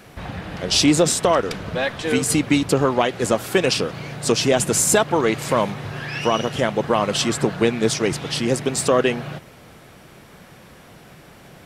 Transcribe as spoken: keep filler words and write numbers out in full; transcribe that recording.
And she's a starter. Back to V C B to her right is a finisher. So she has to separate from Veronica Campbell-Brown if she is to win this race. But she has been starting